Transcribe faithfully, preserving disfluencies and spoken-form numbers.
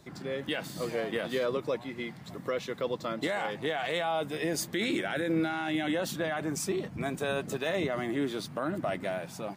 Today? Yes. Okay. Yes. Yeah, it looked like he, he pressed you a couple times yeah, today. Yeah, yeah. Uh, his speed. I didn't, uh, you know, yesterday I didn't see it. And then to, today, I mean, he was just burning by guys, so.